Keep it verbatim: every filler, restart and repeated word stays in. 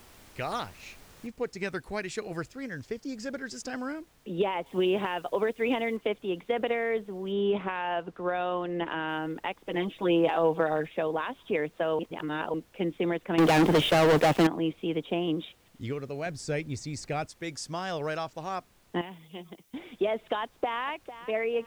Gosh, you've put together quite a show. Over three hundred fifty exhibitors this time around? Yes, we have over three hundred fifty exhibitors. We have grown um, exponentially over our show last year. So um, consumers coming down to the show will definitely see the change. You go to the website and you see Scott's big smile right off the hop. Yes, Scott's back. Very